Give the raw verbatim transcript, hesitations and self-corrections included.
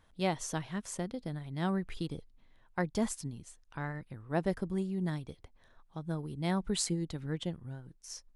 Yes, I have said it, and I now repeat it. Our destinies are irrevocably united, although we now pursue divergent roads.